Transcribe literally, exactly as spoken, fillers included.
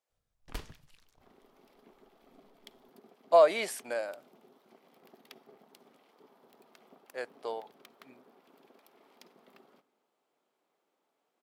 あ、いいっすね。えっと、